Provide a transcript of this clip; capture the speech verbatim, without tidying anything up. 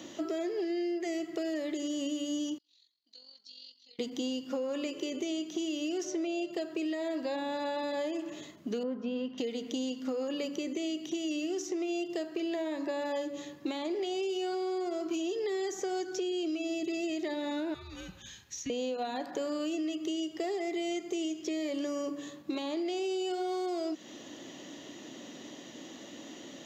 बंद पड़ी। दूजी खिड़की खोल के देखी उसमें कपिला गाय। दूजी खिड़की खोल के देखी उसमें कपिला गाय। मैंने यूं भी न सोची मेरे राम, सेवा तो इनकी करती चलूं। मैंने यूं